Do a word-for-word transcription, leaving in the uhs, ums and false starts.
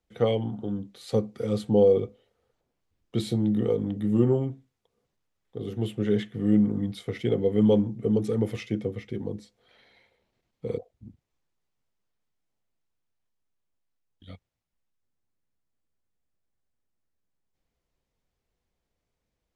kam und es hat erstmal ein bisschen ge- an Gewöhnung. Also ich muss mich echt gewöhnen, um ihn zu verstehen. Aber wenn man, wenn man es einmal versteht, dann versteht man es. Äh, ja.